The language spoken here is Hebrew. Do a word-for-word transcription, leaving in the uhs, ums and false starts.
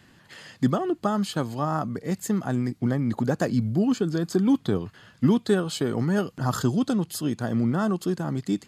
דיברנו פעם שעברה בעצם על אולי נקודת העיבור של זה אצל לותר. לותר שאומר, החירות הנוצרית, האמונה הנוצרית האמיתית,